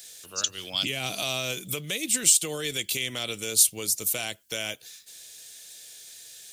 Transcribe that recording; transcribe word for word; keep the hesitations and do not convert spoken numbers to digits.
for everyone. Yeah, uh, the major story that came out of this was the fact that